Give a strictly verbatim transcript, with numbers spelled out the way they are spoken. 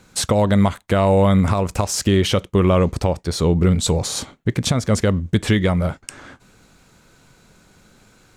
skagenmacka och en halv taskig köttbullar och potatis och brunsås. Vilket känns ganska betryggande.